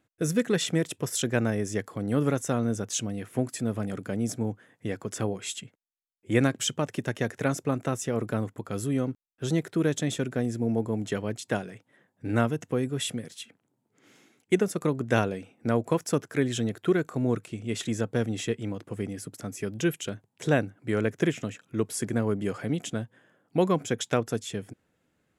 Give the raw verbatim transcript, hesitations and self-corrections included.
Zwykle śmierć postrzegana jest jako nieodwracalne zatrzymanie funkcjonowania organizmu jako całości. Jednak przypadki takie jak transplantacja organów pokazują, że niektóre części organizmu mogą działać dalej, nawet po jego śmierci. Idąc o krok dalej, naukowcy odkryli, że niektóre komórki, jeśli zapewni się im odpowiednie substancje odżywcze, tlen, bioelektryczność lub sygnały biochemiczne, mogą przekształcać się w